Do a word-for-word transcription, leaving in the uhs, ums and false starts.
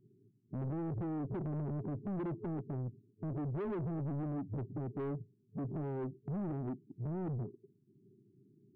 I'm going to put them in a conversation because Jimmy has a unique perspective because he writes bad books.